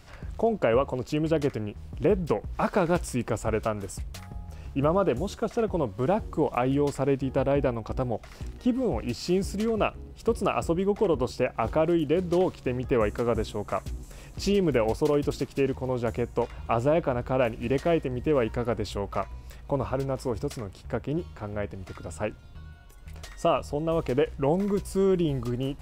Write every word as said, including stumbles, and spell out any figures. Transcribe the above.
今回はこのチームジャケットにレッド、赤が追加されたんです。今までもしかしたらこのブラックを愛用されていたライダーの方も気分を一新するような一つの遊び心として明るいレッドを着てみてはいかがでしょうか。チームでお揃いとして着ているこのジャケット、鮮やかなカラーに入れ替えてみてはいかがでしょうか。この春夏を一つのきっかけに考えてみてください。さあそんなわけでロングツーリングに